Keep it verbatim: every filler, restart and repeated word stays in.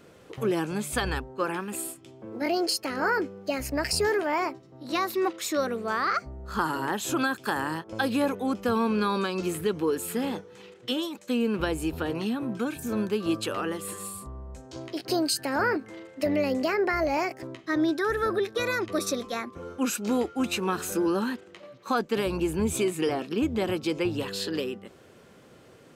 Ularni sanab ko'ramiz. Birinchi taom yasmiq sho'rva. Yasmiq sho'rva? Ha, shunaqa. Agar u taomnomangizda bo'lsa, eng qiyin vazifani ham bir zumda yecha olasiz. Ikkinchi taom dimlangan baliq, pomidor va gulkaram qo'shilgan. Ushbu uch mahsulot xotirangizni sezilarli darajada yaxshilaydi.